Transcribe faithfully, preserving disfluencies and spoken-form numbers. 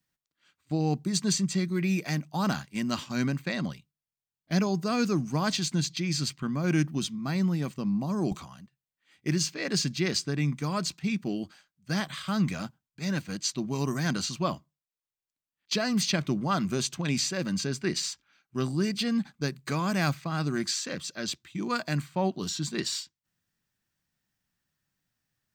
for business integrity and honor in the home and family. And although the righteousness Jesus promoted was mainly of the moral kind, it is fair to suggest that in God's people, that hunger benefits the world around us as well. James chapter one verse twenty-seven says this, "Religion that God our Father accepts as pure and faultless is this,